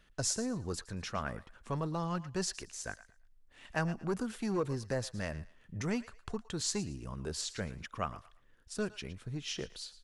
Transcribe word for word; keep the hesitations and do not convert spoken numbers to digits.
A sail was contrived from a large biscuit sack, and with a few of his best men, Drake put to sea on this strange craft, searching for his ships.